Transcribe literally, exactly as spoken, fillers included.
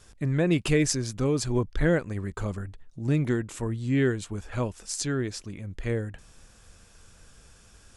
In many cases, those who apparently recovered lingered for years with health seriously impaired.